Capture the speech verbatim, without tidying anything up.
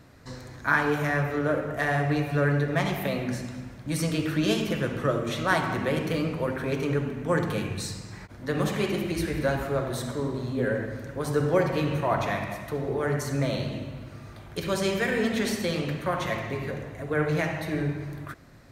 I have learned, uh, we've learned many things using a creative approach like debating or creating a board games. The most creative piece we've done throughout the school year was the board game project towards May. It was a very interesting project because, where we had to